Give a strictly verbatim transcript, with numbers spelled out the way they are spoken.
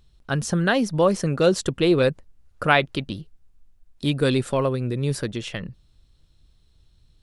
"And some nice boys and girls to play with," cried Kitty, eagerly following the new suggestion.